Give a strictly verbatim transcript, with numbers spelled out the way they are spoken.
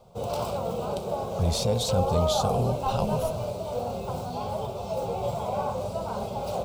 But he says something so powerful.